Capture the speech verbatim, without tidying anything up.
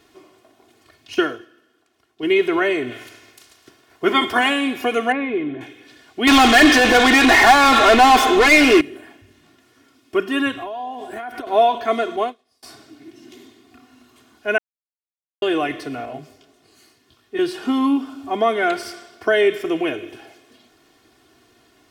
Sure, we need the rain. We've been praying for the rain. We lamented that we didn't have enough rain. But did it all have to all come at once? And I'd really like to know is who among us prayed for the wind?